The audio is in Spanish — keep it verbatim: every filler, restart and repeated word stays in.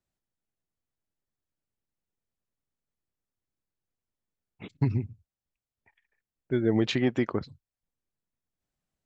Desde muy chiquiticos.